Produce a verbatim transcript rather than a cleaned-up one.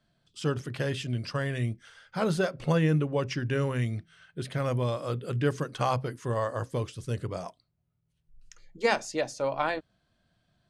certification and training. How does that play into what you're doing as kind of a, a, a different topic for our, our folks to think about? Yes, yes. So I